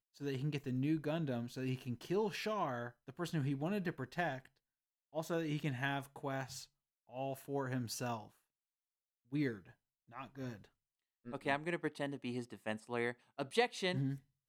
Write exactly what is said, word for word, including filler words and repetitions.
so that he can get the new Gundam, so that he can kill Char, the person who he wanted to protect, also that he can have quests all for himself. Weird. Not good. Okay, I'm going to pretend to be his defense lawyer. Objection! Mm-hmm.